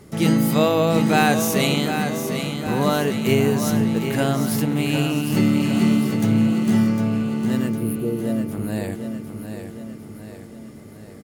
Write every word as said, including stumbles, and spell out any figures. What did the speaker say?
Looking for by saying what it is that comes to me. Then it, then it from there.